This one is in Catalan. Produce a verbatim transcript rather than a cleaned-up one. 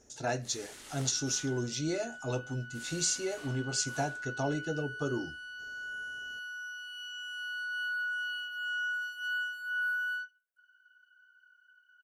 Mestratge en Sociologia a la Pontifícia Universitat Catòlica del Perú.